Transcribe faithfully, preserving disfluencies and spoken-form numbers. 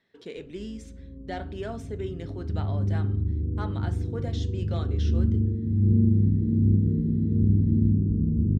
که ابلیس در قیاس بین خود و آدم هم از خودش بیگانه شد